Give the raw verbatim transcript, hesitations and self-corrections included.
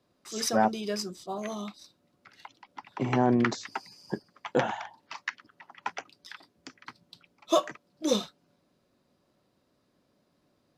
Please somebody doesn't fall off. And uh,